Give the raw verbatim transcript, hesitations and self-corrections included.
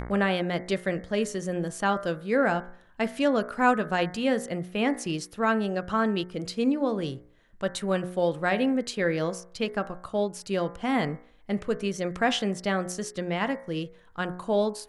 When I am at different places in the south of Europe, I feel a crowd of ideas and fancies thronging upon me continually. But to unfold writing materials, take up a cold steel pen, and put these impressions down systematically on cold,